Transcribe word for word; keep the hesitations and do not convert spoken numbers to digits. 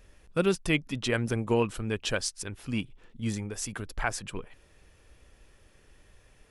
Let us take the gems and gold from their chests and flee, using the secret passageway.